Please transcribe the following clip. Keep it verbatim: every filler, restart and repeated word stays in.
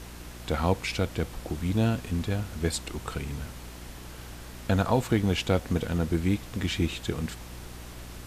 der Hauptstadt der Bukowina in der Westukraine. Eine aufregende Stadt mit einer bewegten Geschichte und